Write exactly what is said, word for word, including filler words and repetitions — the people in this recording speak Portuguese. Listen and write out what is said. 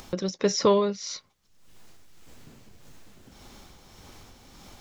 outras pessoas.